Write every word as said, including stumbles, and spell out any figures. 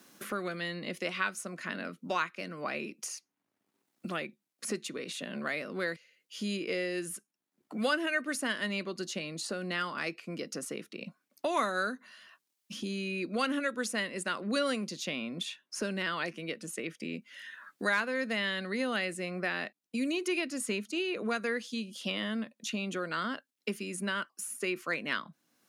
for women if they have some kind of black and white like situation, right? Where he is one hundred percent unable to change. So now I can get to safety. Or he one hundred percent is not willing to change. So now I can get to safety. Rather than realizing that you need to get to safety, whether he can change or not, if he's not safe right now.